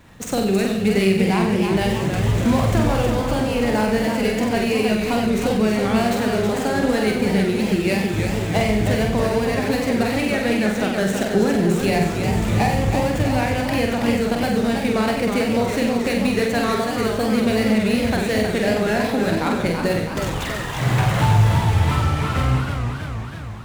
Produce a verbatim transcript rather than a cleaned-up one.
صلوا بداية بالعمل مؤتمر وطني للعدالة الانتقالية يبحث سبل عاشر المسار والالتزام به. انطلاق أول رحلة بحرية بين صفاقس وروسيا. القوات العراقية تحرز تقدما في معركة الموصل مكبدة عناصر التنظيم الإرهابي خسائر في الأرواح والعقد.